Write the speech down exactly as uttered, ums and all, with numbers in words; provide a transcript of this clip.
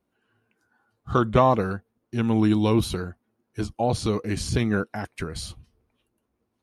Her daughter, Emily Loesser, is also a singer-actress.